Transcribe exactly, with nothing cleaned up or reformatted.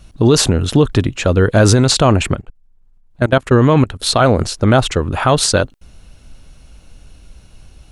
The listeners looked at each other as in astonishment, and after a moment of silence, the master of the house said,